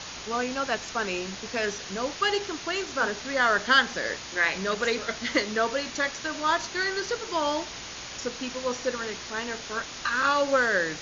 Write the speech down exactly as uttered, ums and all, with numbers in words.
Well, you know, that's funny because nobody complains about a three-hour concert. Right. Nobody nobody checks their watch during the Super Bowl, so people will sit in a recliner for hours.